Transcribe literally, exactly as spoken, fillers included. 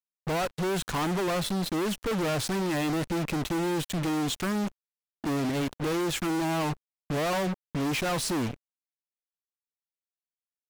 but his convalescence is progressing, and if he continues to gain strength in eight days from now, well, we shall see.